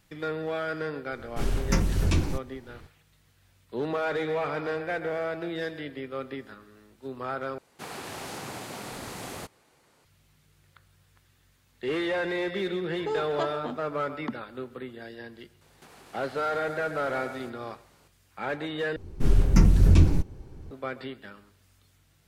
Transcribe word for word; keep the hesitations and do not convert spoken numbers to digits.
Langwanang Gadwani Dodita Kumari Wahanang Gadwanu Yandi Dodita Kumara Deyane Biru Hidawa Tabadita Dupriya Yandi Asarada Darazino Adiyan Ubadita